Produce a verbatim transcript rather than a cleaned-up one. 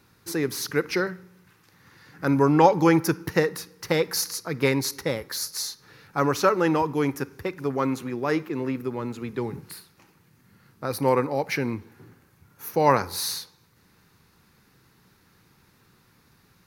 of Scripture, and we're not going to pit texts against texts, and we're certainly not going to pick the ones we like and leave the ones we don't. That's not an option for us.